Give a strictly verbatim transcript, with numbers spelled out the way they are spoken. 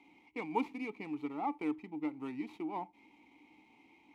you know, most video cameras that are out there, people have gotten very used to, well,